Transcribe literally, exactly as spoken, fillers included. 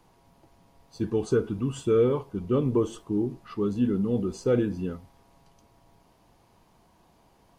C'est pour cette douceur que Don Bosco choisit le nom de Salésien.